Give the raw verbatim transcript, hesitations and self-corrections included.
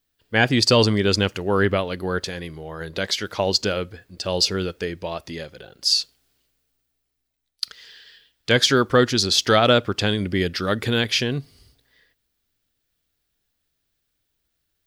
Matthews tells him he doesn't have to worry about LaGuerta anymore, and Dexter calls Deb and tells her that they bought the evidence. Dexter approaches Estrada pretending to be a drug connection.